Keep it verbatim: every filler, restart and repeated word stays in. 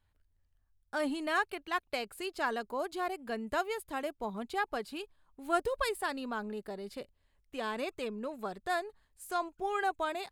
અહીંના કેટલાક ટેક્સી ચાલકો જ્યારે ગંતવ્ય સ્થળે પહોંચ્યા પછી વધુ પૈસાની માંગણી કરે છે, ત્યારે તેમનું વર્તન સંપૂર્ણપણે